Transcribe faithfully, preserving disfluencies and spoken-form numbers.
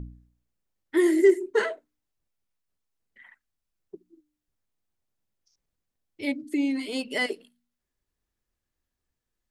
एक सीन एक